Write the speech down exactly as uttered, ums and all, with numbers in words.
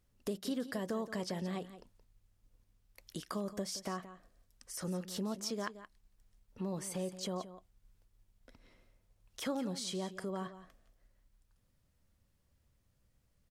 できるかどうかじゃない。行こうとしたその気持ちがもう成長。今日の主役は